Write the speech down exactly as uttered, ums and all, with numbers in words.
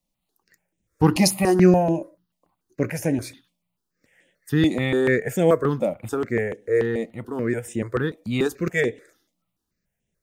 ¿Por qué este año, por qué este año sí? Sí, eh, es una buena pregunta. Es algo que eh, he promovido siempre y es porque